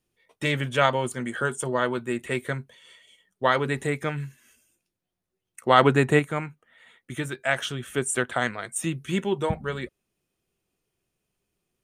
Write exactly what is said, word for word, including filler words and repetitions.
David Ojabo is going to be hurt, so why would they take him? Why would they take him? Why would they take him? Because it actually fits their timeline. See, people don't really